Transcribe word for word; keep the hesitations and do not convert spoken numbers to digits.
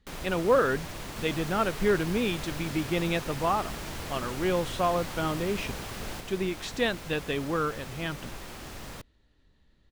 In a word, they did not appear to me to be beginning at the bottom, on a real solid foundation, to the extent that they were at Hampton.